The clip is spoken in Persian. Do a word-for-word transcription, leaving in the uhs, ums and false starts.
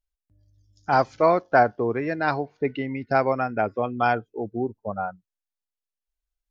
افراد در دوره نهفتگی می‌توانند از آن مرز عبور کنند.